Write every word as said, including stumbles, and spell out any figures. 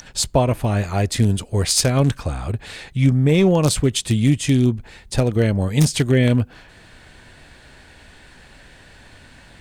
Spotify, iTunes, or SoundCloud. You may want to switch to YouTube, Telegram, or Instagram.